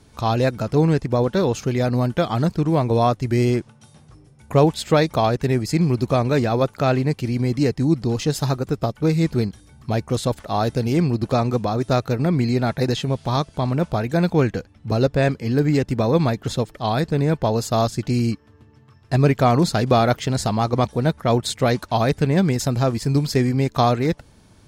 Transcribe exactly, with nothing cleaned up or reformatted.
කාලයක් ගත වුණු ඇති බවට ඕස්ට්‍රේලියානුවන්ට අනතුරු අඟවා තිබේ. ක්‍රවුඩ් ස්ට්‍රයික් ආයතනය විසින් මෘදුකාංග යාවත්කාලීන කිරීමේදී ඇති වූ දෝෂ සහගත තත්ත්වය හේතුවෙන් මයික්‍රොසොෆ්ට් ආයතනයේ මෘදුකාංග භාවිතා කරන මිලියන අටයි දශම පහක් පමණ පරිගණකවලට බලපෑම් එල්ල වී ඇති බව මයික්‍රොසොෆ්ට් ආයතනය පවසා සිටී. ඇමරිකානු සයිබර් ආරක්ෂණ සමාගමක් වන ක්‍රවුඩ් ස්ට්‍රයික් ආයතනය මේ සඳහා විසඳුම් සෙවීමේ කාර්යයේ